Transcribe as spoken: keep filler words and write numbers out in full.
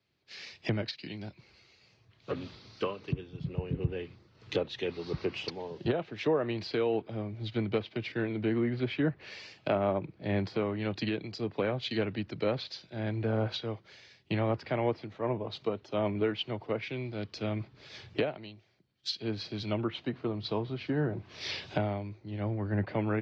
him executing that. I'm daunting is just knowing who they got scheduled to pitch tomorrow. Yeah, for sure. I mean, Sale um, has been the best pitcher in the big leagues this year. Um, and so, you know, to get into the playoffs, you got to beat the best. And uh, so, you know, that's kind of what's in front of us. But um, there's no question that, um, yeah, I mean, his, his numbers speak for themselves this year. And, um, you know, we're going to come right